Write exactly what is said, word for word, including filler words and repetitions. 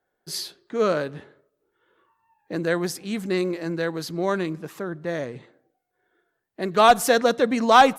was good, and there was evening and there was morning the third day. And God said, let there be lights,